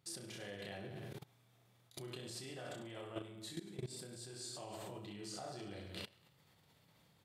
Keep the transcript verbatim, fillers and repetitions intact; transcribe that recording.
system tray again, we can see that we are running two instances of Odious Azulink.